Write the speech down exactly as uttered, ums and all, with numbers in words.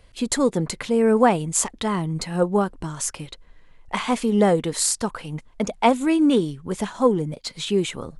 She told them to clear away and sat down to her work-basket, a heavy load of stocking and every knee with a hole in it as usual.